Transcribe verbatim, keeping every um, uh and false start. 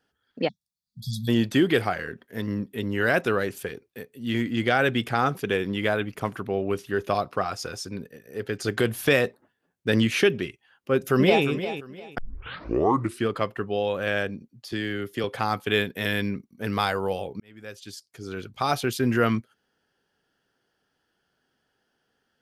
Yeah. When you do get hired and and you're at the right fit, eh, you you gotta be confident and you gotta be comfortable with your thought process. And if it's a good fit, then you should be. But for Yeah, me, for yeah, me, for me, hard to feel comfortable and to feel confident in in my role. Maybe that's just because there's imposter syndrome.